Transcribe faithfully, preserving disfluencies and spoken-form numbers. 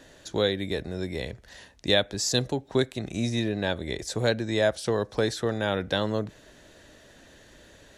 way to get into the game. The app is simple, quick, and easy to navigate, so head to the App Store or Play Store now to download